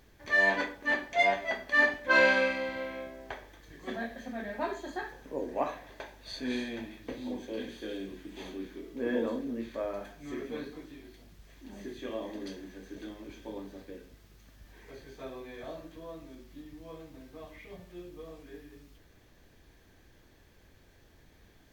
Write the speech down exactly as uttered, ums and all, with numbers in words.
Oh, va. C'est... Bon, ça reste au foot en brique. Mais non, on n'est pas... C'est sur harmonie, ça c'est bien, je sais pas comment ça s'appelle. Parce que ça en est Antoine, Pivoine, marchand de ballet.